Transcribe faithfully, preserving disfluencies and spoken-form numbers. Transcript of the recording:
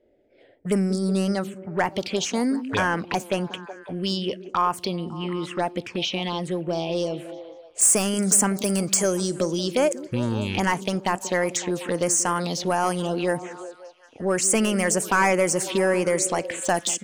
the meaning of repetition. Yeah. Um, I think we often use repetition as a way of saying something until you believe it. Mm. And I think that's very true for this song as well. You know, you're we're singing, there's a fire, there's a fury, there's like such